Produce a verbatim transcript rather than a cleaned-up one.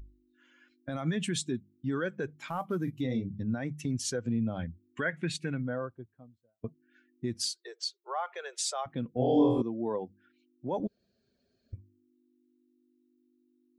And I'm interested, you're at the top of the game in nineteen seventy-nine. Breakfast in America comes out. It's it's rocking and socking all over the world. What